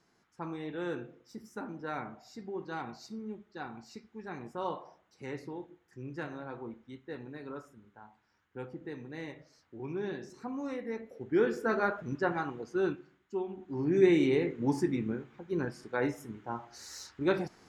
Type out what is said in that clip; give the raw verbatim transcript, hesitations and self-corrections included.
사무엘은 십삼 장, 십오 장, 십육 장, 십구 장에서 계속 등장을 하고 있기 때문에 그렇습니다. 그렇기 때문에 오늘 사무엘의 고별사가 등장하는 것은 좀 의외의 모습임을 확인할 수가 있습니다. 우리가 계속